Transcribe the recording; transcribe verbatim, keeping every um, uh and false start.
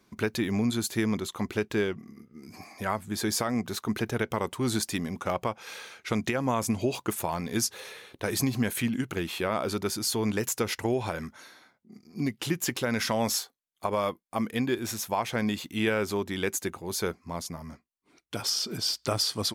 komplette Immunsystem und das komplette, ja, wie soll ich sagen, das komplette Reparatursystem im Körper schon dermaßen hochgefahren ist, da ist nicht mehr viel übrig, ja. Also das ist so ein letzter Strohhalm. Eine klitzekleine Chance, aber am Ende ist es wahrscheinlich eher so die letzte große Maßnahme. Das ist das, was